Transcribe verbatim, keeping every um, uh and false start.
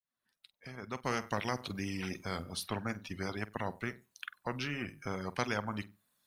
E dopo aver parlato di eh, strumenti veri e propri, oggi eh, parliamo di